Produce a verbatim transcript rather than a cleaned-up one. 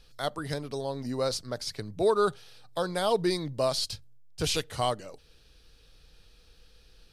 apprehended along the U S Mexican border are now being bused to Chicago.